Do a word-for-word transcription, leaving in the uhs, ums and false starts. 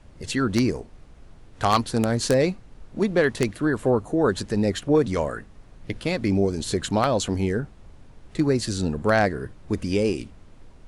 It's your deal. Thompson, I say, we'd better take three or four quarts at the next wood yard. It can't be more than six miles from here. Two aces and a bragger, with the aid.